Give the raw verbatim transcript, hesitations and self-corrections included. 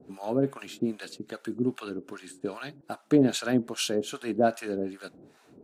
promuovere con i sindaci, i capigruppo dell'opposizione, appena sarà in possesso dei dati della rilevazione.